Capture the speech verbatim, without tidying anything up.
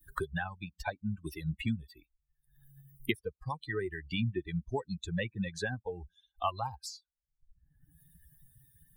could now be tightened with impunity. If the procurator deemed it important to make an example, alas!